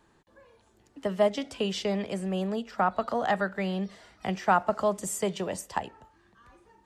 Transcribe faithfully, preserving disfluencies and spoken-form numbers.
The vegetation is mainly tropical evergreen and tropical deciduous type.